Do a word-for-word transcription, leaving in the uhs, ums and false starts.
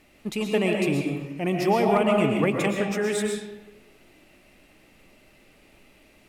seventeenth and eighteenth, and enjoy running in great temperatures